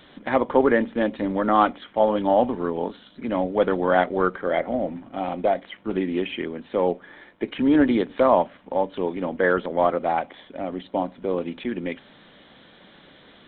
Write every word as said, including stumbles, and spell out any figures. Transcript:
have a COVID incident and we're not following all the rules, you know, whether we're at work or at home, um, that's really the issue. And so the community itself also, you know, bears a lot of that uh, responsibility too to make